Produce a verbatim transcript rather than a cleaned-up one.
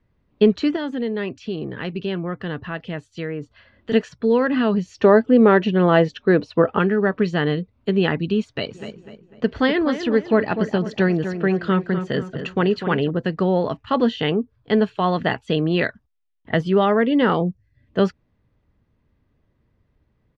In two thousand nineteen, I began work on a podcast series that explored how historically marginalized groups were underrepresented in the I B D space. The plan was to record episodes during the spring conferences of twenty twenty with a goal of publishing in the fall of that same year. As you already know, those